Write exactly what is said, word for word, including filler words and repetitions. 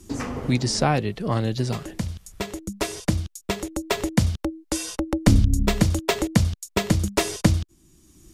we decided on a design.